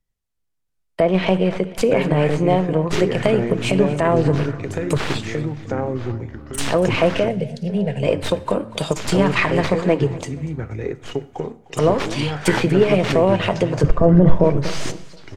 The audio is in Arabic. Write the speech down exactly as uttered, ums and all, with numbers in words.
تاني حاجة يا ستي احنا تاني عايزين حاجة يا نعمل رز ستي كده احنا يكون عايزين حلو في نعمل رز تعوزن. كده يكون بصي، حلو بتاعه. أول حاجة بتجيبي معلقة سكر تحطيها في أول حلة حاجة سخنة جدا. بتجيبي معلقة سكر خلاص، تحطيها في حلة تسيبيها يا سخنة سارة جدا. لحد ما تتكرمل خالص.